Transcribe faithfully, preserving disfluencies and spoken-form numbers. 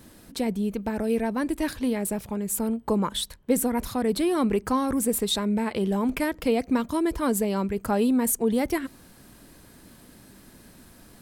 جدید برای روند تخلیه از افغانستان گماشت. وزارت خارجه آمریکا روز سه‌شنبه اعلام کرد که یک مقام تازه آمریکایی مسئولیت